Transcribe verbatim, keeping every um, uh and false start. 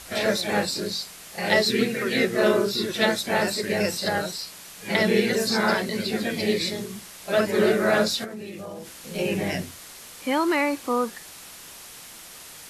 trespasses, as we forgive those who trespass against us. And lead us not into temptation, but deliver us from evil. Amen. Hail Mary, full of